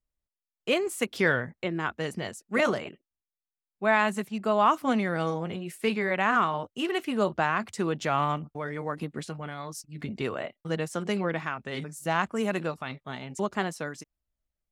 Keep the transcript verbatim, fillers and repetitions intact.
insecure in that business, really. Whereas if you go off on your own and you figure it out, even if you go back to a job where you're working for someone else, you can do it. That if something were to happen, exactly how to go find clients, what kind of service,